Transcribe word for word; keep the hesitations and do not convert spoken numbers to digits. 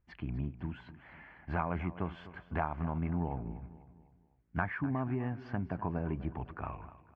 mýtus, záležitost dávno minulou. Na Šumavě jsem takové lidi potkal.